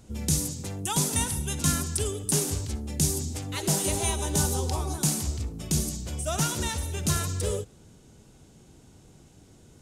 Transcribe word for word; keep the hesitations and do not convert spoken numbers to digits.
Don't mess with my tutu. I know you have another woman, so don't mess with my tutu.